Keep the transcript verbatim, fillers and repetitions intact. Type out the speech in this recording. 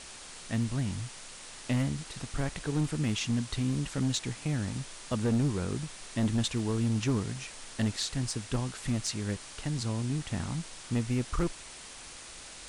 and blame, and to the practical information obtained from Mister Herring of the New Road and Mister William George, an extensive dog fancier at Kensall, Newtown, may be appropriate.